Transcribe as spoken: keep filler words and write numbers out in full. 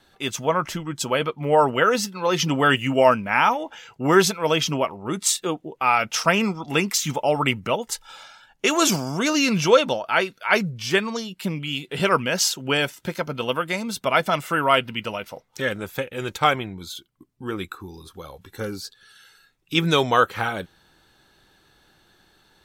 it's one or two roots away, but more, where is it in relation to where you are now? Where is it in relation to what routes, uh, train links you've already built? It was really enjoyable. I, I generally can be hit or miss with pick up and deliver games, but I found Free Ride to be delightful. Yeah, and the fa- and the timing was really cool as well, because even though Mark had